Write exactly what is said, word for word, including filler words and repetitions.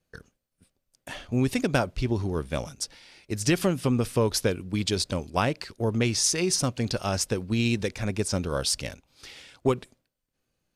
when we think about people who are villains, it's different from the folks that we just don't like or may say something to us that we that kind of gets under our skin. What